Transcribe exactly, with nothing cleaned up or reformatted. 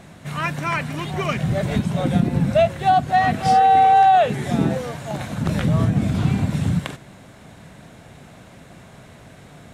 On time, you look good. Let's go, Packers!